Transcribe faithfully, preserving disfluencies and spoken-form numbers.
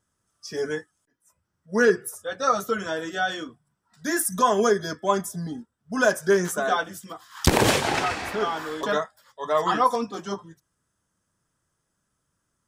Chere. Wait. They tell your story, I dey hear you. This gun where they point me, bullet dey inside. Look at this man. Look at this man. Oga, Oga, wait. I'm not going to joke with you.